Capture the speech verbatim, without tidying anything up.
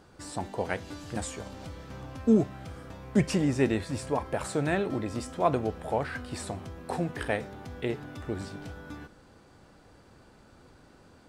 sont corrects, bien sûr. Ou utilisez des histoires personnelles ou des histoires de vos proches qui sont concrètes et plausibles.